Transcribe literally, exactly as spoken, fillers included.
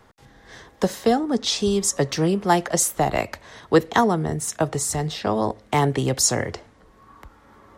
The film achieves a dreamlike aesthetic with elements of the sensual and the absurd.